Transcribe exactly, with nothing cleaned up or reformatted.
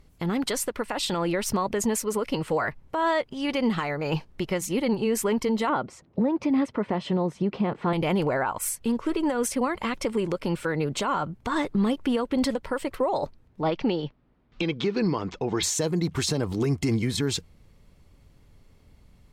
And I'm just the professional your small business was looking for. But you didn't hire me because you didn't use LinkedIn Jobs. LinkedIn has professionals you can't find anywhere else, including those who aren't actively looking for a new job, but might be open to the perfect role, like me. In a given month, over seventy percent of LinkedIn users